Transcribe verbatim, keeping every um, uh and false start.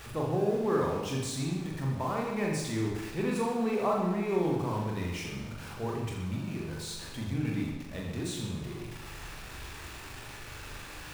The whole world should seem to combine against you. It is only unreal combination, or intermediateness to unity and disunity.